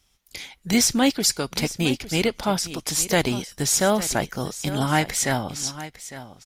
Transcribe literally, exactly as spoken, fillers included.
This microscope technique made it possible to study the cell cycle in live cells.